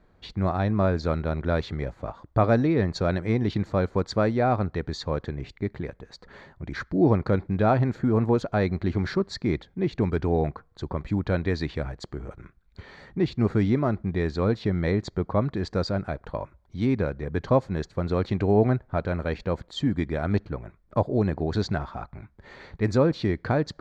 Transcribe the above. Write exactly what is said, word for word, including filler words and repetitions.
Nicht nur einmal, sondern gleich mehrfach. Parallelen zu einem ähnlichen Fall vor zwei Jahren, der bis heute nicht geklärt ist. Und die Spuren könnten dahin führen, wo es eigentlich um Schutz geht, nicht um Bedrohung, zu Computern der Sicherheitsbehörden. Nicht nur für jemanden, der solche Mails bekommt, ist das ein Albtraum. Jeder, der betroffen ist von solchen Drohungen, hat ein Recht auf zügige Ermittlungen, auch ohne großes Nachhaken. Denn solche